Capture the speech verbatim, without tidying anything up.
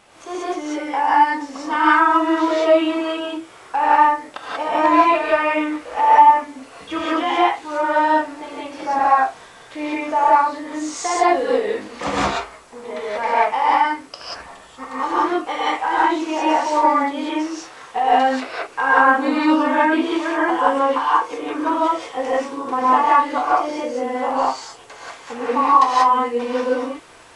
and sound shady, um, Lego, um, Georgette from, I think it's about two thousand seven. Um, um, as you can see, that's four editions, um, and the rules are very different, as I have to remember, as my dad got autism and I lost, and we can't find the other